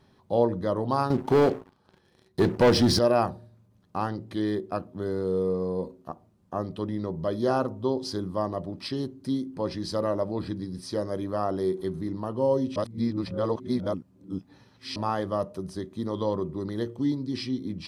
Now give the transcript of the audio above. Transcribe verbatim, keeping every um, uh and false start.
Olga Romanco, e poi ci sarà anche eh, Antonino Baiardo, Silvana Puccetti, poi ci sarà la voce di Tiziana Rivale e Vilma Goic, di Lucia Locchida, Schmaivat Zecchino d'Oro duemilaquindici, i